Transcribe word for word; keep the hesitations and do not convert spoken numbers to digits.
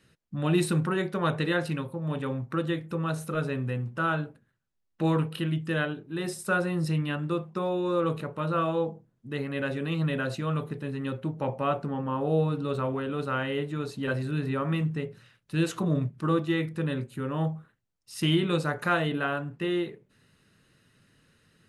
como listo, un proyecto material, sino como ya un proyecto más trascendental, porque literal le estás enseñando todo lo que ha pasado de generación en generación, lo que te enseñó tu papá, tu mamá, vos, los abuelos a ellos y así sucesivamente. Entonces es como un proyecto en el que uno sí lo saca adelante